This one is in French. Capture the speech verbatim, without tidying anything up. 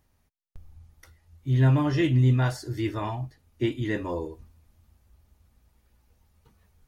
Il a mangé une limace vivante et il est mort.